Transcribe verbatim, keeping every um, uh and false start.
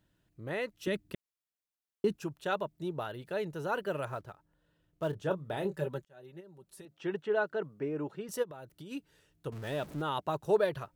मैं चेक के लिए चुपचाप अपनी बारी का इंतज़ार कर रहा था, पर जब बैंक कर्मचारी ने मुझसे चिड़चिड़ा कर बेरुखी से बात की तो मैं अपना आपा खो बैठा।